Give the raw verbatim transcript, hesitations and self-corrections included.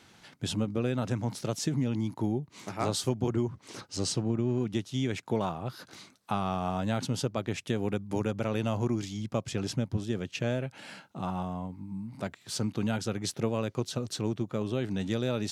My jsme byli na demonstraci v Mělníku za svobodu, za svobodu dětí ve školách a nějak jsme se pak ještě ode, odebrali na horu Říp a přijeli jsme pozdě večer a tak jsem to nějak zaregistroval jako cel, celou tu kauzu až v neděli, ale když